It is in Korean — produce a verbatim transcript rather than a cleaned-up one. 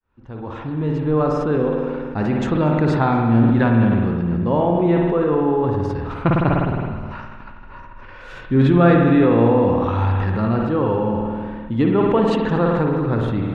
타고 할매 집에 왔어요. 아직 초등학교 사 학년, 일 학년이거든요. 너무 예뻐요 하셨어요. 요즘 아이들이요, 아 대단하죠. 이게 몇 번씩 갈아타고도 갈 수 있고